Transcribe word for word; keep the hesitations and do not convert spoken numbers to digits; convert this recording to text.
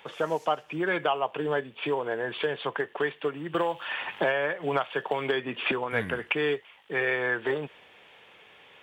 Possiamo partire dalla prima edizione, nel senso che questo libro è una seconda edizione, mm. perché eh, venti